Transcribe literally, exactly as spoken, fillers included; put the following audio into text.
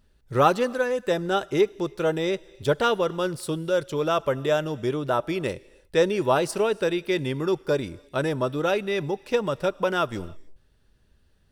રાજેન્દ્રએ તેમના એક પુત્રને જટાવર્મન સુંદર ચોલા પંડ્યાનું બિરુદ આપીને તેની વાઇસરોય તરીકે નિમણૂક કરી અને મદુરાઈને મુખ્ય મથક બનાવ્યું.